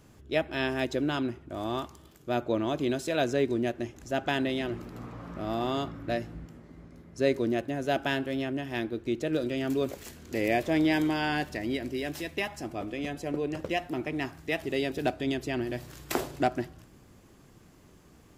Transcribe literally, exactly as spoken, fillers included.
ép a hai chấm năm này, đó. Và của nó thì nó sẽ là dây của Nhật này, Japan đây anh em này. Đó, đây. Dây của Nhật nhá, Japan cho anh em nhé, hàng cực kỳ chất lượng cho anh em luôn. Để cho anh em uh, trải nghiệm thì em sẽ test sản phẩm cho anh em xem luôn nhé. Test bằng cách nào? Test thì đây em sẽ đập cho anh em xem này, đây. Đập này.